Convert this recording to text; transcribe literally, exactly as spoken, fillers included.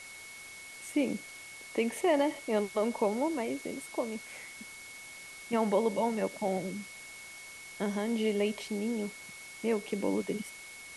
Sim, tem que ser, né? Eu não como, mas eles comem. E é um bolo bom, meu, com aham, de leite ninho. Meu, que bolo delicioso.